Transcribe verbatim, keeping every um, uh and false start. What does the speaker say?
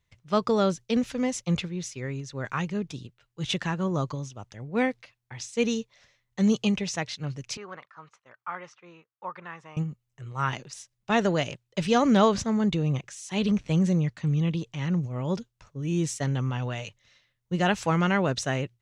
Vocalo's infamous interview series where I go deep with Chicago locals about their work, our city, and the intersection of the two when it comes to their artistry, organizing, and lives. By the way, if y'all know of someone doing exciting things in your community and world, please send them my way. We got a form on our website,